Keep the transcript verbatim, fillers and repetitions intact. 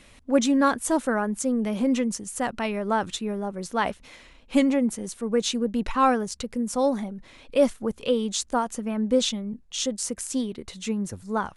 Would you not suffer on seeing the hindrances set by your love to your lover's life, hindrances for which you would be powerless to console him, if with age thoughts of ambition should succeed to dreams of love?